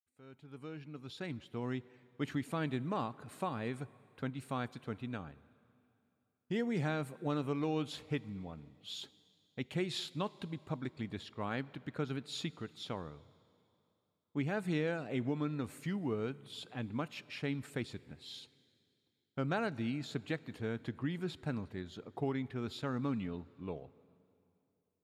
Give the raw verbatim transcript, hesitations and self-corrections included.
Refer to the version of the same story which we find in Mark five, twenty-five to twenty-nine. Here we have one of the Lord's hidden ones, a case not to be publicly described because of its secret sorrow. We have here a woman of few words and much shamefacedness. Her malady subjected her to grievous penalties according to the ceremonial law.